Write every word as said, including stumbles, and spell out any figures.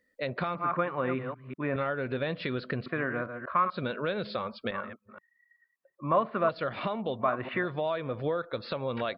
and consequently, Leonardo da Vinci was considered a consummate Renaissance man. Most of us are humbled by the sheer volume of work of someone like